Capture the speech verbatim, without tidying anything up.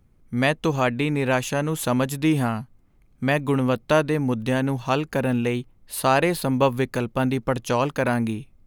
ਮੈਂ ਤੁਹਾਡੀ ਨਿਰਾਸ਼ਾ ਨੂੰ ਸਮਝਦੀ ਹਾਂ। ਮੈਂ ਗੁਣਵੱਤਾ ਦੇ ਮੁੱਦਿਆਂ ਨੂੰ ਹੱਲ ਕਰਨ ਲਈ ਸਾਰੇ ਸੰਭਵ ਵਿਕਲਪਾਂ ਦੀ ਪੜਚੋਲ ਕਰਾਂਗੀ।